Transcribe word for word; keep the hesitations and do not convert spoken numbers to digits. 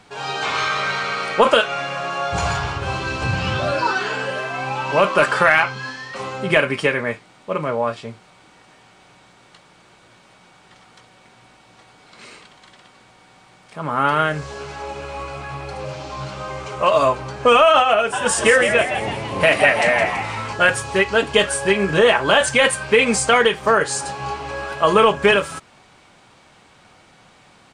What the? What the crap? You gotta be kidding me. What am I watching? Come on. Uh-oh. Ah, it's the scary guy. Let's let's get things yeah, let's get things started first. A little bit of